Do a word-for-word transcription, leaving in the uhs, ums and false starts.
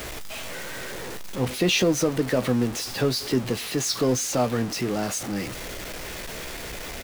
Officials of the government toasted the fiscal sovereignty last night.